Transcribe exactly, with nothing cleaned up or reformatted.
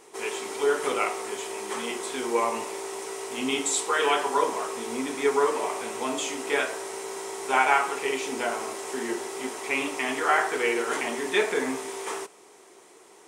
Clear coat application. You need to um, you need to spray like a road mark. You need to be a road mark. And once you get that application down for your, your paint and your activator and your dipping,